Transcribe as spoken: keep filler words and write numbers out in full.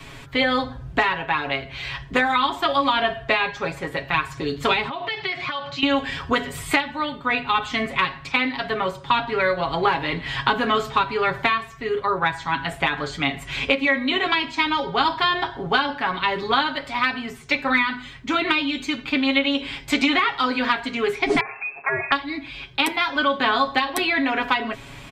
feel bad about it. There are also a lot of bad choices at fast food. So I hope that this helped you with several great options at ten of the most popular, well, eleven of the most popular fast food or restaurant establishments. If you're new to my channel, welcome, welcome. I'd love to have you stick around, join my YouTube community. To do that, all you have to do is hit that button and that little bell. That way you're notified when